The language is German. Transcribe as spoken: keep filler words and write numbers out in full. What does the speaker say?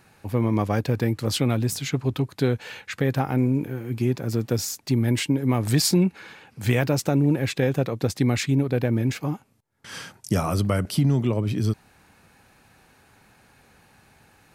Auch wenn man mal weiterdenkt, was journalistische Produkte später angeht, also dass die Menschen immer wissen, wer das dann nun erstellt hat, ob das die Maschine oder der Mensch war? Ja, also beim Kino, glaube ich, ist es